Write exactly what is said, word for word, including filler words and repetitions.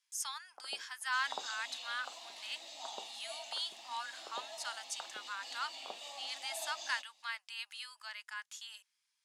सन् दुई हजार आठमा उनले यू मी और हम चलचित्रबाट निर्देशकका रूपमा डेब्यू गरेका थिए।